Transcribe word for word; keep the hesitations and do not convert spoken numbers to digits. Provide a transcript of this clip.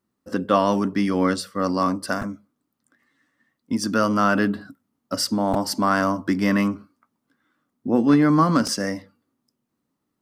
The doll would be yours for a long time. Isabel nodded, a small smile beginning. What will your mama say?